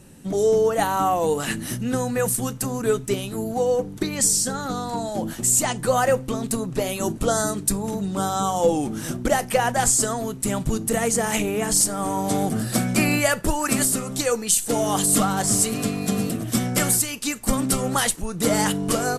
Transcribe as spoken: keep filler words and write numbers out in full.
Moral, no meu futuro eu tenho opção. Se agora eu planto bem, eu planto mal. Pra cada ação o tempo traz a reação. E é por isso que eu me esforço assim. Eu sei que quanto mais puder plantar,